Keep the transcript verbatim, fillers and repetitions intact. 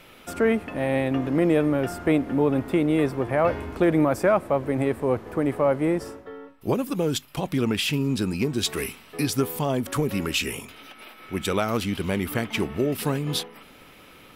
And many of them have spent more than ten years with Howitt, including myself. I've been here for twenty-five years. One of the most popular machines in the industry is the five twenty machine, which allows you to manufacture wall frames,